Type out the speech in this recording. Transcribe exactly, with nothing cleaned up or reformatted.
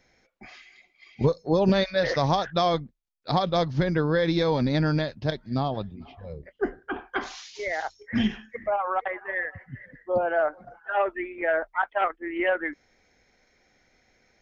We'll, we'll name this the Hot Dog Hot Dog Vendor Radio and Internet Technology Show. Yeah, about right there. But uh, no, the uh, I talked to the other